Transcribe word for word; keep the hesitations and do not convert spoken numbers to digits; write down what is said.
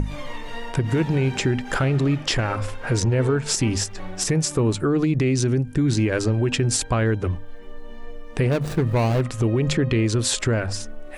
The good-natured, kindly chaff has never ceased since those early days of enthusiasm which inspired them. They have survived the winter days of stress